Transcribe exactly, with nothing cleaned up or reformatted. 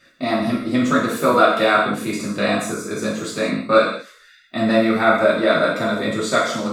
And him, him trying to fill that gap in Feast and Dance is, is interesting. But and then you have that, yeah, that kind of intersectional